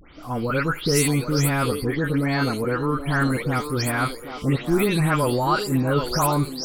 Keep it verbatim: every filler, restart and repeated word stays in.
on whatever savings we have, a bigger demand on whatever retirement accounts we have. And if we didn't have a lot in those columns,